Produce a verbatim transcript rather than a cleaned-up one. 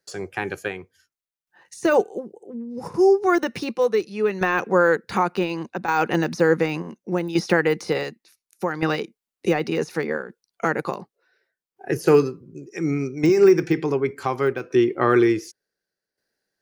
kind of thing. So who were the people that you and Matt were talking about and observing when you started to formulate the ideas for your article? So mainly the people that we covered at the early